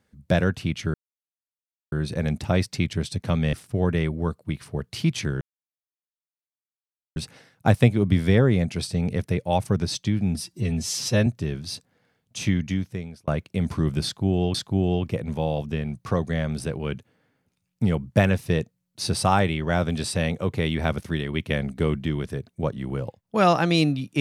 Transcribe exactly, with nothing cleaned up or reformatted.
better teachers and entice teachers to come in four-day work week for teachers, I think it would be very interesting if they offer the students incentives to do things like improve the school, school, get involved in programs that would, you know, benefit society rather than just saying, okay, you have a three-day weekend, go do with it what you will. Well, I mean,